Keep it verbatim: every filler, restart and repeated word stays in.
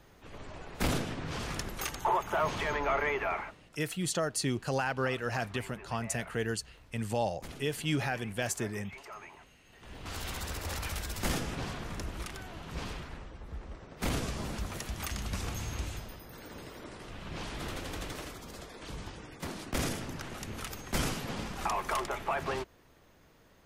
Hostiles jamming our radar. If you start to collaborate or have different content creators involved, if you have invested in our counter pipeline.